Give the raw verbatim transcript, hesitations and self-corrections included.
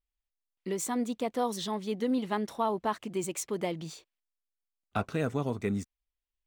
Le samedi quatorze janvier deux mille vingt-trois au Parc des Expos d'Albi. Après avoir organisé